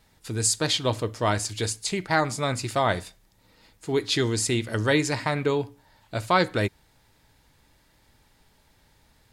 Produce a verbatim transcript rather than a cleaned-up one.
for the special offer price of just two pounds ninety-five, for which you'll receive a razor handle, a five blade